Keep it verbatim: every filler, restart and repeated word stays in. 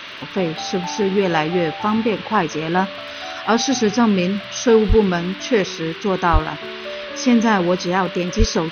费是不是越来越方便快捷了？而事实证明，税务部门确实做到了。现在我只要点击手